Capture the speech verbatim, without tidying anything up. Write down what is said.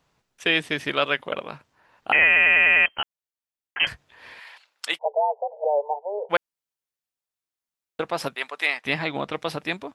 Sí, sí, sí, la recuerda. Ah, y además de, bueno, otro pasatiempo tienes, ¿tienes algún otro pasatiempo?